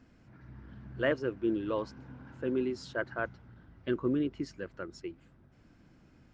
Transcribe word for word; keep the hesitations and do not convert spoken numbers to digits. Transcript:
Lives have been lost, families shattered, and communities left unsafe.